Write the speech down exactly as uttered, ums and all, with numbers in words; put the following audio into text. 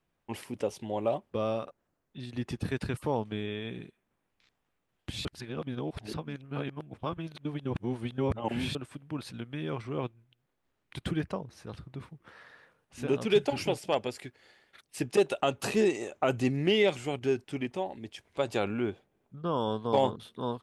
dans le foot à ce moment-là. Bah, il était très très fort, mais Bovino, Non, lui, le football, c'est le meilleur joueur de tous les temps. C'est un truc de fou. C'est de un tous les truc temps, de je fou. pense pas, parce que c'est peut-être un très, un des meilleurs joueurs de tous les temps, mais tu peux pas dire le. Non, non, Quand, non, non.